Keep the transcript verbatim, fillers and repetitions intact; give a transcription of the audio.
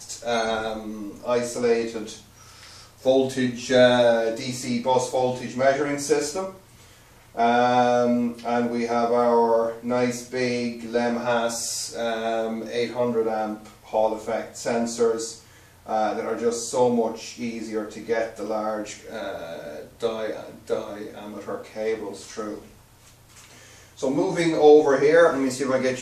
um, isolated voltage uh, D C bus voltage measuring system, um, and we have our nice big Lemhas um, eight hundred amp Hall effect sensors uh, that are just so much easier to get the large uh, di diameter cables through. So moving over here, let me see if I get